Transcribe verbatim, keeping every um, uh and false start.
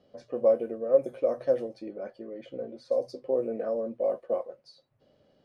has provided around-the-clock casualty evacuation and assault support in Al Anbar province.